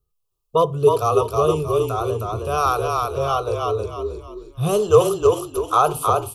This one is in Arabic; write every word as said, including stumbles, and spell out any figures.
بابليك على برايفت على البتاع على البتاع على هل اختك عارفه